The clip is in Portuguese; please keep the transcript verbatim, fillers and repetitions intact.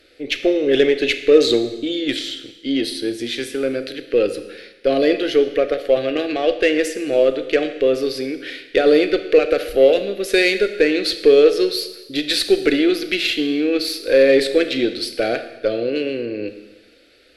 Tipo um elemento de puzzle. Isso, isso, existe esse elemento de puzzle. Então, além do jogo plataforma normal, tem esse modo que é um puzzlezinho. E além da plataforma, você ainda tem os puzzles de descobrir os bichinhos é, escondidos, tá? Então,